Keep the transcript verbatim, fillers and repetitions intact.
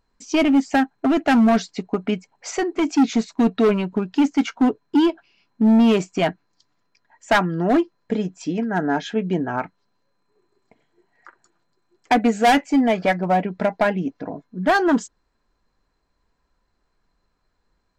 сервиса вы там можете купить синтетическую тоненькую кисточку и вместе со мной прийти на наш вебинар. Обязательно я говорю про палитру. В данном случае